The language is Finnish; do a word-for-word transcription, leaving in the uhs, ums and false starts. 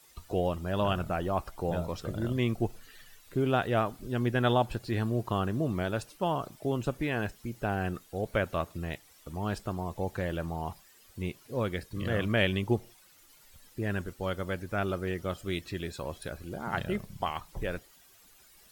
jatkoon, meillä on aina tämä jatkoon, jatko, koska kyllä, niin kuin, kyllä ja, ja miten ne lapset siihen mukaan, niin mun mielestä vaan, kun sä pienestä pitäen opetat ne maistamaan, kokeilemaan, niin oikeasti Joo. meillä, meillä niin kuin pienempi poika veti tällä viikolla sweet chili saucea silleen, ää, tippaa, tiedät,